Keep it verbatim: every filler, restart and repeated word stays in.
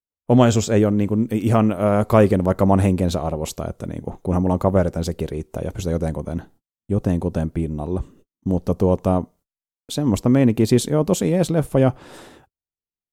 omaisuus ei ole niin kuin ihan äh, kaiken vaikka man henkensä arvosta, että niin kuin, kunhan mulla on kavereita, niin sekin riittää ja pystytään jotenkuten, jotenkuten pinnalla. Mutta tuota, semmoista meininkiä, siis joo, tosi jees leffa ja